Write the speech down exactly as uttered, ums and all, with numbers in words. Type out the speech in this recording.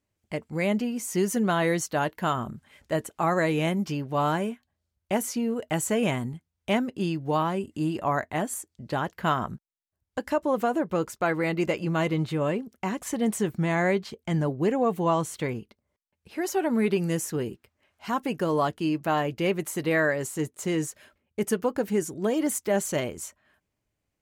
at randy susan myers dot com. That's R A N D Y S U S A N M E Y E R S dot com. A couple of other books by Randy that you might enjoy, Accidents of Marriage and The Widow of Wall Street. Here's what I'm reading this week. Happy-Go-Lucky by David Sedaris. It's his, it's a book of his latest essays.